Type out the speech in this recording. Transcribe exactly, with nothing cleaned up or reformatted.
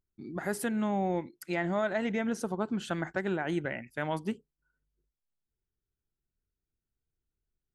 بحس انه يعني هو الاهلي بيعمل الصفقات مش عشان محتاج اللعيبه، يعني فاهم قصدي.